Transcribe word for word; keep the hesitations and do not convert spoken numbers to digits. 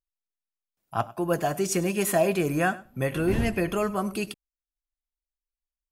आपको बताते चले कि साइट एरिया मेट्रोविल में पेट्रोल पंप की